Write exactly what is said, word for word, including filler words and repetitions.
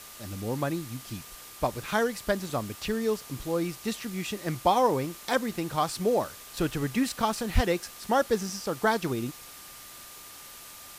and the more money you keep. But with higher expenses on materials, employees, distribution, and borrowing, everything costs more. So to reduce costs and headaches, smart businesses are graduating